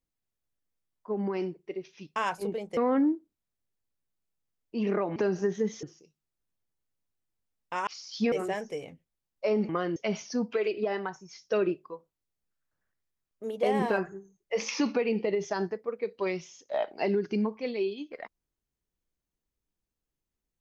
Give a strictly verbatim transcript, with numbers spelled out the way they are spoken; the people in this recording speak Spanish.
como entre Ah, súper interesante. ficción y romance. Entonces es así. Ah, Ficción interesante. en romance. Es súper y además histórico. Mira, Entonces es súper interesante porque pues eh, el último que leí